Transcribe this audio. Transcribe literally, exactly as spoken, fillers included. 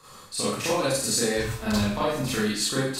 So Control S to save, and then Python three script